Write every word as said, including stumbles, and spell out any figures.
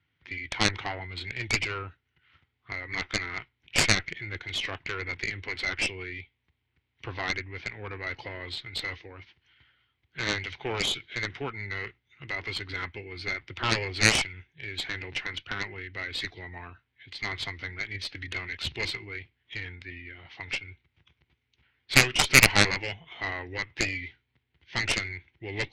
the time column is an integer. Uh, I'm not going to check in the constructor that the input's actually provided with an order by clause and so forth. And of course, an important note about this example is that the parallelization is handled transparently by S Q L M R. It's not something that needs to be done explicitly in the uh, function. So just at a high level, uh, what the function will look